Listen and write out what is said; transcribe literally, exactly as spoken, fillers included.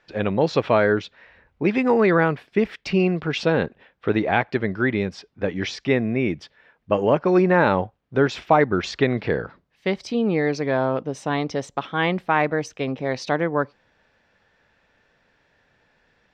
and emulsifiers, leaving only around fifteen percent for the active ingredients that your skin needs. But luckily now, there's Fiber Skincare. fifteen years ago, the scientists behind Fiber Skincare started working